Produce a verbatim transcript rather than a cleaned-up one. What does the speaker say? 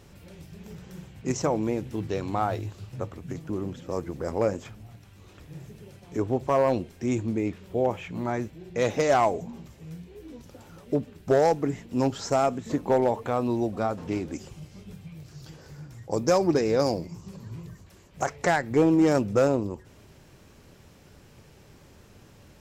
esse aumento do D E M A I da Prefeitura Municipal de Uberlândia, eu vou falar um termo meio forte, mas é real. O pobre não sabe se colocar no lugar dele. Odel Leão tá cagando e andando